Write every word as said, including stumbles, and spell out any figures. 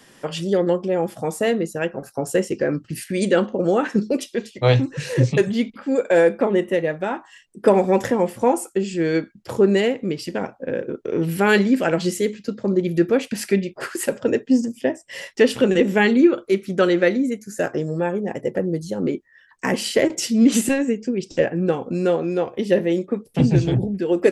Alors, je lis en anglais, en français, mais c'est vrai qu'en français, c'est quand même plus fluide hein, pour moi. Donc, du Ouais. coup, du coup euh, quand on était là-bas, quand on rentrait en France, je prenais, mais je sais pas, euh, vingt livres. Alors, j'essayais plutôt de prendre des livres de poche parce que du coup, ça prenait plus de place. Tu vois, je prenais vingt livres et puis dans les valises et tout ça. Et mon mari n'arrêtait pas de me dire, mais achète une liseuse et tout. Et j'étais là, non, non, non. Et j'avais une copine de mon groupe de reconnaissance